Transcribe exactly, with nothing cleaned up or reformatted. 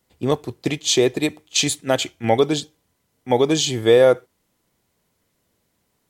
има по три-четири чисто, значи мога да, мога да живея